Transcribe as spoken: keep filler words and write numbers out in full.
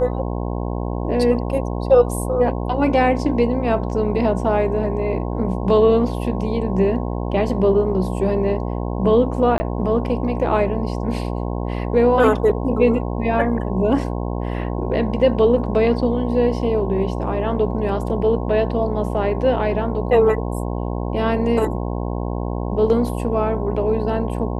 Evet. Çok geçmiş Ya, olsun. ama gerçi benim yaptığım bir hataydı. Hani balığın suçu değildi. Gerçi balığın da suçu. Hani balıkla balık ekmekle ayran içtim. Ve o an kimse beni Kahretsin. uyarmadı. Ve bir de balık bayat olunca şey oluyor işte ayran dokunuyor. Aslında balık bayat olmasaydı ayran dokunmaz. Evet. Yani balığın suçu var burada. O yüzden çok